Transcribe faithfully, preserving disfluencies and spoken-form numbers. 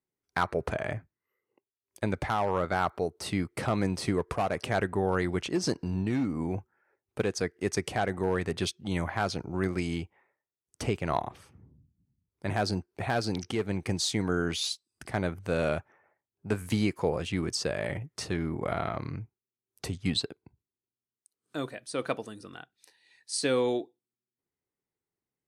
Apple Pay and the power of Apple to come into a product category which isn't new, but it's a it's a category that just, you know, hasn't really taken off and hasn't hasn't given consumers kind of the the vehicle, as you would say, to um, to use it. Okay, so a couple things on that. So